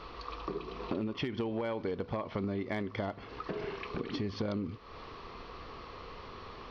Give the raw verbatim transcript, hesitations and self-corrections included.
and the tube's all welded apart from the end cap, which is um,